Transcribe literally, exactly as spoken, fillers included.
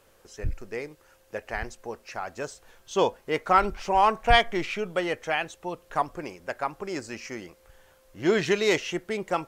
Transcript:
sell to them the transport charges. So, a contract issued by a transport company, the company is issuing. Usually a shipping company